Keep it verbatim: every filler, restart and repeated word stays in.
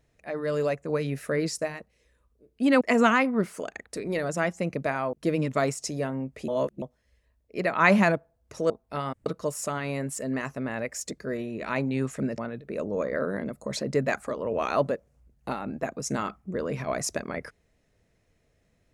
I really like the way you phrased that. You know, as I reflect, you know, as I think about giving advice to young people, you know, I had a polit- uh, political science and mathematics degree. I knew from the I wanted to be a lawyer. And of course, I did that for a little while, but um, that was not really how I spent my career.